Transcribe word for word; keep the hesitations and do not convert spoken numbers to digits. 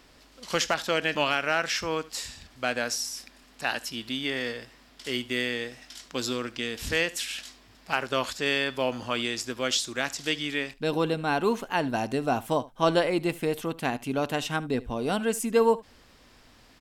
خوشبختانه مقرر شد بعد از تعطیلی عید بزرگ فطر پرداخت وام‌های ازدواج صورت بگیره. به قول معروف الوعده وفا. حالا عید فطر و تعطیلاتش هم به پایان رسیده و